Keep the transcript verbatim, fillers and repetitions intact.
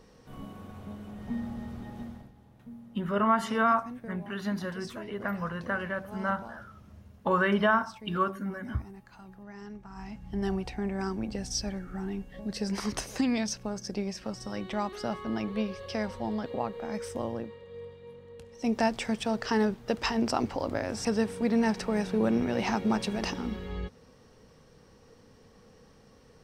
Informazioa enpresen zerbitzu horietan gordeta geratzen da hodeira igotzen dena. And then we turned around, we just started running, which is not the thing you're supposed to do. You're supposed to like drop stuff and like be careful and like walk back slowly. I think that Churchill kind of depends on polar bears, because if we didn't have tourists, we wouldn't really have much of a town.